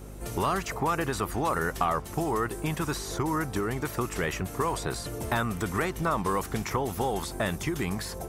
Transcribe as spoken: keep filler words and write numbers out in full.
Large quantities of water are poured into the sewer during the filtration process, and the great number of control valves and tubings